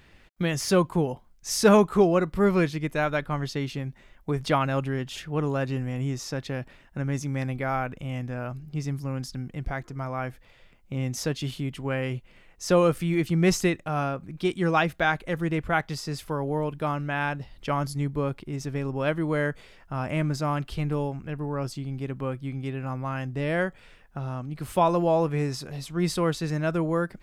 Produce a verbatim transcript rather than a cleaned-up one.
Man, it's so cool. So cool. What a privilege to get to have that conversation with John Eldredge. What a legend, man. He is such a an amazing man of God, and uh, he's influenced and impacted my life in such a huge way. So if you if you missed it, uh, Get Your Life Back, Everyday Practices for a World Gone Mad. John's new book is available everywhere, uh, Amazon, Kindle, everywhere else you can get a book. You can get it online there. Um, you can follow all of his, his resources and other work